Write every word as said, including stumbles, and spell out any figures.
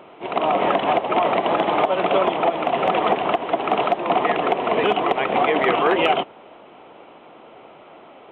But it's only one. I can give you a version. Yeah.